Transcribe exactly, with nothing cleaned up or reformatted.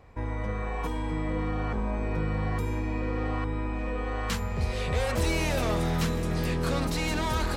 Ed io continuo a